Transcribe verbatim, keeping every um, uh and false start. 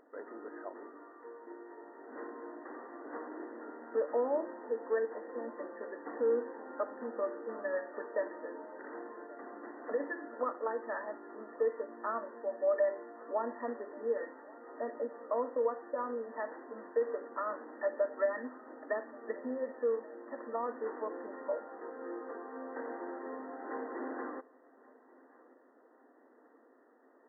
breaking the shop. We all pay great attention to the truth of people's inner perceptions. This is what Leica has insisted on for more than one hundred years, and it's also what Xiaomi has insisted on as a brand that adheres to technology for people.